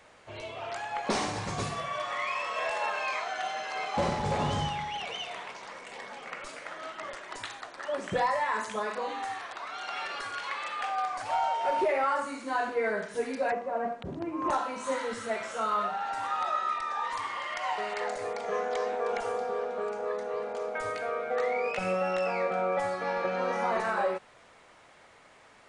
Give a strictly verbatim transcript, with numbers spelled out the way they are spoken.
That was badass, Michael. Okay, Ozzy's not here, so you guys gotta please help me sing this next song.